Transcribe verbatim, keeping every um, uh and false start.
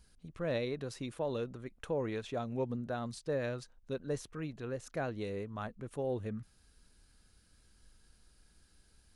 He prayed, as he followed the victorious young woman downstairs, that l'esprit de l'escalier might befall him.